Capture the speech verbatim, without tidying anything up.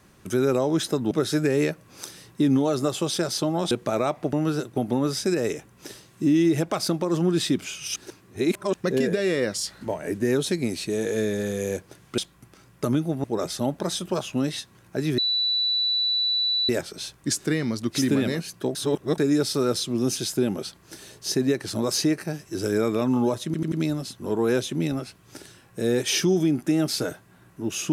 Federal, o estadual para essa ideia, e nós, na associação, nós preparar, compramos, compramos essa ideia e repassamos para os municípios. Mas que é, ideia é essa? Bom, a ideia é o seguinte, é, é também com população para situações adversas. Extremas do clima, extremas, né? Então, só teria essas, essas mudanças extremas. Seria a questão da seca, exagerada lá no norte de Minas, noroeste de Minas, é, chuva intensa no sul